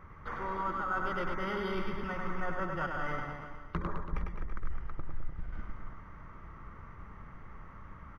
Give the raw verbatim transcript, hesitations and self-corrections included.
तो चला के देखते हैं ये कितना कितना तक जाता है।